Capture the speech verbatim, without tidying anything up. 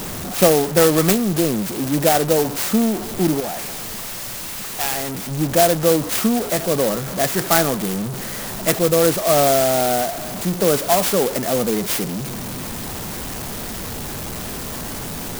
So the remaining games, you got to go to Uruguay. And you got to go to Ecuador. That's your final game. Ecuador is, uh, Quito is also an elevated city.